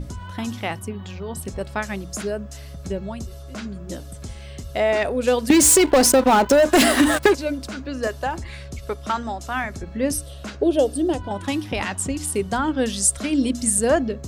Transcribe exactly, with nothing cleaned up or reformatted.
train créatif du jour, c'était de faire un épisode de moins d'une minute. Euh, aujourd'hui, c'est pas ça pantoute. J'ai un petit peu plus de temps. Je peux prendre mon temps un peu plus. Aujourd'hui, ma contrainte créative, c'est d'enregistrer l'épisode